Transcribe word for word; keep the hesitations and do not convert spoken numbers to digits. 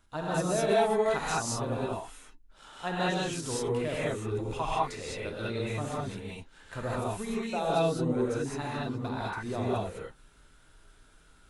I must therefore cut some of it off. I measured the sword carefully with the pocket that lay in front of me, cut off three thousand words and handed them back to the author.